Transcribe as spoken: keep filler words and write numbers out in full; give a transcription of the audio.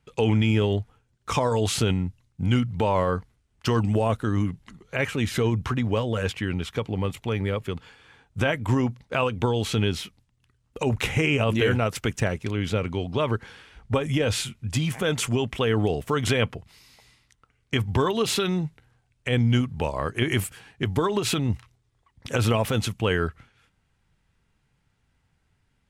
O'Neill, Carlson, Nootbaar, Jordan Walker, who actually showed pretty well last year in this couple of months playing the outfield. That group, Alec Burleson is okay out there, yeah. not spectacular. He's not a Gold Glover. But, yes, defense will play a role. For example, if Burleson and Nootbaar, if, if Burleson as an offensive player